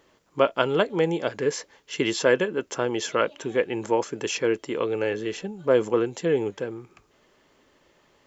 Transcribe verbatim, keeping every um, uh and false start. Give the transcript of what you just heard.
but unlike many others she decided the time is ripe to get involved with the charity organisation by volunteering with them